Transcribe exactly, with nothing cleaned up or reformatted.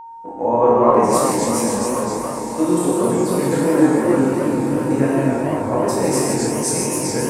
और वापस तो दोस्तों कभी तो इंटरनेट में